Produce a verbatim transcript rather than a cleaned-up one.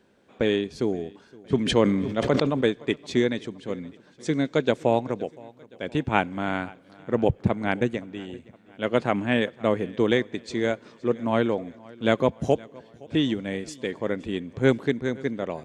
ไปสู่ชุมชนแล้วก็ต้องไปติดเชื้อในชุมชนซึ่งนั้นก็จะฟ้องระบบแต่ที่ผ่านมาระบบทำงานได้อย่างดีแล้วก็ทำให้เราเห็นตัวเลขติดเชื้อลดน้อยลงแล้วก็พบที่อยู่ในสเตจควอรันทีนเพิ่มขึ้นเพิ่มขึ้นตลอด